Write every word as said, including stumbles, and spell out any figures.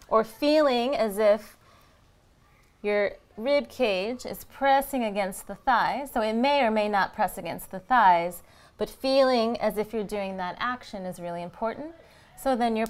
or feeling as if your rib cage is pressing against the thighs. So it may or may not press against the thighs, but feeling as if you're doing that action is really important. So then your